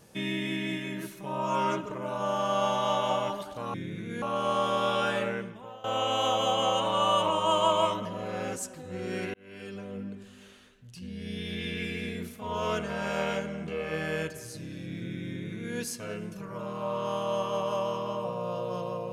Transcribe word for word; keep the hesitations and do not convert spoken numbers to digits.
Traum.